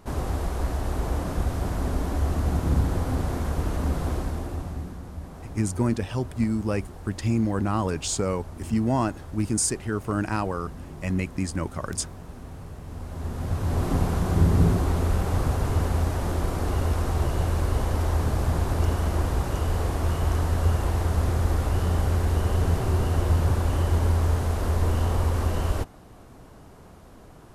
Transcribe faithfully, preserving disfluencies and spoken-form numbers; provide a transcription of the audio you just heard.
is going to help you like retain more knowledge. So if you want, we can sit here for an hour and make these note cards.